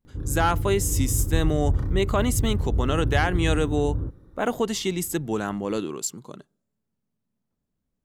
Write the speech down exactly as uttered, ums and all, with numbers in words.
ضعف‌های سیستم و مکانیسم این کوپونا رو در میاره و برای خودش یه لیست بلند بالا درست میکنه.